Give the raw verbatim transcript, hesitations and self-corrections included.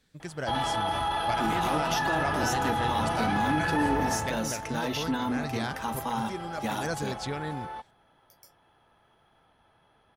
Anche bravissimo. Die Hauptstadt des Departamento ist das gleichnamige Cafayate.